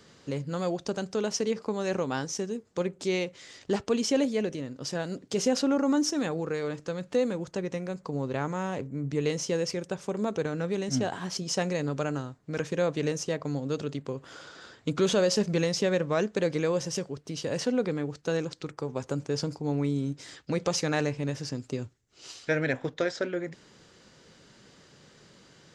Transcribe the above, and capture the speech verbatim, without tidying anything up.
Les- No me gusta tanto las series como de romance, te- porque las policiales ya lo tienen. O sea, n- que sea solo romance me aburre, honestamente. Me gusta que tengan como drama, eh, violencia de cierta forma, pero no violencia, Mm. ah, sí, sangre, no, para nada. Me refiero a violencia como de otro tipo. Incluso a veces violencia verbal, pero que luego se hace justicia. Eso es lo que me gusta de los turcos bastante. Son como muy, muy pasionales en ese sentido. Claro, mira, justo eso es lo que